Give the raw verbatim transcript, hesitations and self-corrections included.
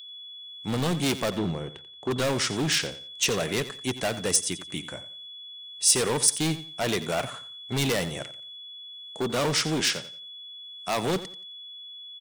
Многие подумают, куда уж выше, человек и так достиг пика. Серовский – олигарх, миллионер. Куда уж выше. А вот